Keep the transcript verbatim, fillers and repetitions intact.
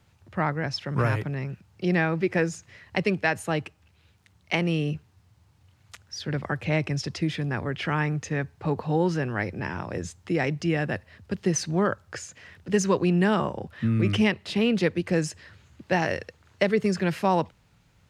progress from right. happening, you know, because I think that's like any sort of archaic institution that we're trying to poke holes in right now is the idea that, but this works, but this is what we know. Mm. We can't change it because that everything's going to fall apart.